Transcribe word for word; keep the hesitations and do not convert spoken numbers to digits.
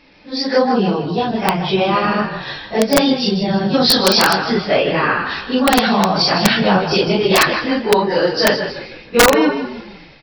就是跟我有一样的感觉啊，而这一集呢，又是我想要自肥啦，因为吼、哦、想要了解这个雅斯伯格症，由于